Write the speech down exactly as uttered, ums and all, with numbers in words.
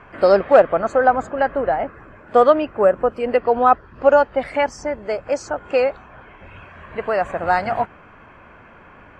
todo el cuerpo, no solo la musculatura, ¿eh? Todo mi cuerpo tiende como a protegerse de eso que le puede hacer daño.